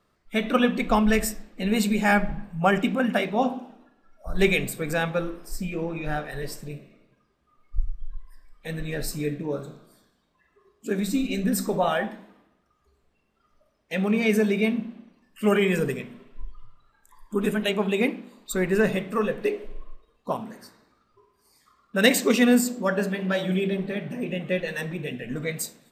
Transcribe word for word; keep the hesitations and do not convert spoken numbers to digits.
heteroleptic complex in which we have multiple type of ligands. For example, C O, you have N H three, and then you have C L two also. So if you see in this cobalt, ammonia is a ligand, fluorine is a ligand. Two different type of ligand. So it is a heteroleptic complex. The next question is, what is meant by unidentate, didentate and ambidentate ligands?